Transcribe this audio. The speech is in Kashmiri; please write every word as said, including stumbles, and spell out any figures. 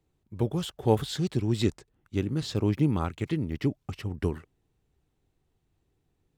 بہٕ گوس خوفہٕ سۭتۍ روٗزتھ ییٚلہ مےٚ سروجنی مارکیٹہٕ نیٚچو أچھو ڈوٚل۔